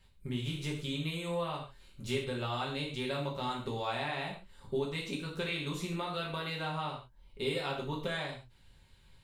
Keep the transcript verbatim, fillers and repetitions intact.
मिगी जकीन नेईं होआ जे दलाल ने जेह्ड़ा मकान दोआया ऐ, ओह्दे च इक घरेलू सिनमाघर बने दा हा। एह् अद्भुत ऐ!